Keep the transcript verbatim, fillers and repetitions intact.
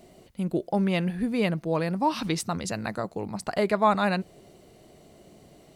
niin kuin omien hyvien puolien vahvistamisen näkökulmasta, eikä vaan aina